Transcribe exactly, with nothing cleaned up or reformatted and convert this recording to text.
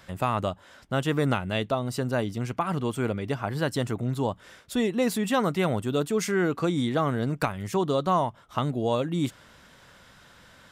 发的。那这位奶奶当现在已经是八十多岁了，每天还是在坚持工作，所以类似于这样的店，我觉得就是可以让人感受得到韩国历史